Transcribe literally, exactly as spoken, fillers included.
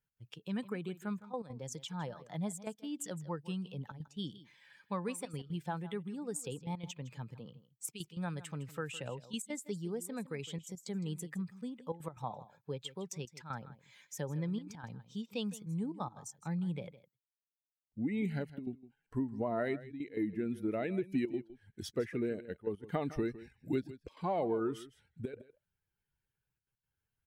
immigrated from Poland as a child and has decades of working in I T. More recently, he founded a real estate management company. Speaking on the twenty-first show, he says the U S immigration system needs a complete overhaul, which will take time. So in the meantime, he thinks new laws are needed. We have to provide the agents that are in the field, especially across the country, with powers that